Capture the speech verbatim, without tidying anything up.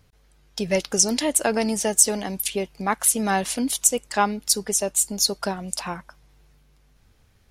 Die Weltgesundheitsorganisation empfiehlt maximal fünfzig Gramm zugesetzten Zucker am Tag.